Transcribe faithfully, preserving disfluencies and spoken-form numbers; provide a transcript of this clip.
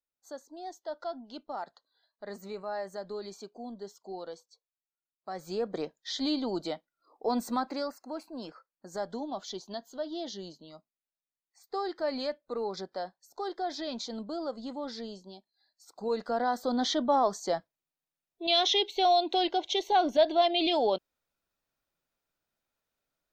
со с места, как гепард, развивая за доли секунды скорость. По зебре шли люди. Он смотрел сквозь них, задумавшись над своей жизнью. Столько лет прожито, сколько женщин было в его жизни, сколько раз он ошибался. Не ошибся он только в часах за два миллиона.